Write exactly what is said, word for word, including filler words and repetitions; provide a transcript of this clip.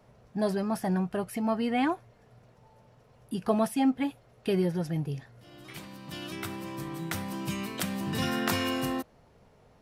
Nos vemos en un próximo video y como siempre, que Dios los bendiga.